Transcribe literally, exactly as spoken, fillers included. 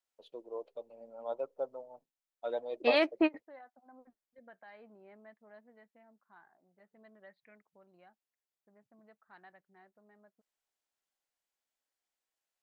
उसको ग्रोथ करने में मैं मदद कर दूंगा, अगर मेरे पास। एक चीज तो यार तुमने मुझे बताई नहीं है। मैं थोड़ा सा जैसे हम खा जैसे मैंने रेस्टोरेंट खोल लिया, तो जैसे मुझे खाना रखना है तो मैं मतलब